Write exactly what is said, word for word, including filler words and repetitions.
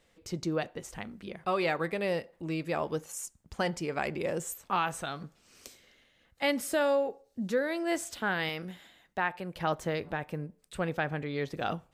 to do at this time of year. Oh yeah, we're going to leave y'all with plenty of ideas. Awesome. And so during this time, back in Celtic, back in twenty-five hundred years ago,